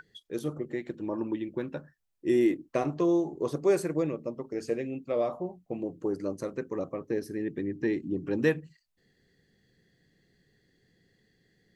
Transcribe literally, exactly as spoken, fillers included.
Eso creo que hay que tomarlo muy en cuenta. Eh, tanto, o sea, puede ser bueno, tanto crecer en un trabajo como pues lanzarte por la parte de ser independiente y emprender.